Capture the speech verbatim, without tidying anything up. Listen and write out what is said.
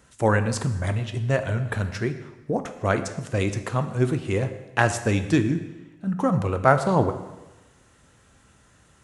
Foreigners can manage in their own country. What right have they to come over here, as they do, and grumble about our way?